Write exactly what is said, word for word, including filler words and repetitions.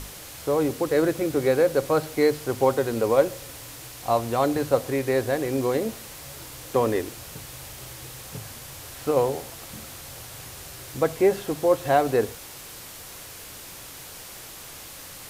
So you put everything together, the first case reported in the world of jaundice of three days and ingoing toenail. So, but case reports have their